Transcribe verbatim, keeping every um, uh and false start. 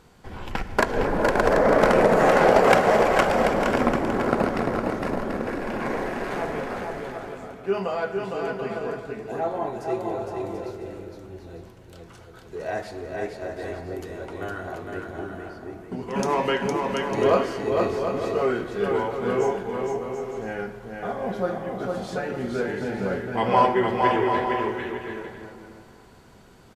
How long it take you to take this to actually actually like learn how to make movies? Learn how to make movies. I started and I don't like you. It's the same exact thing. My mom gave us video.